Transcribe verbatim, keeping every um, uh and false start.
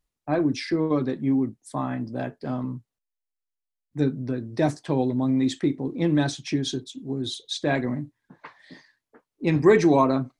I would sure that you would find that um, the, the death toll among these people in Massachusetts was staggering. In Bridgewater,